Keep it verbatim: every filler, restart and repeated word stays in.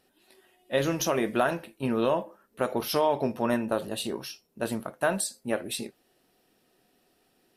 És un sòlid blanc inodor precursor o component de lleixius, desinfectants i herbicides.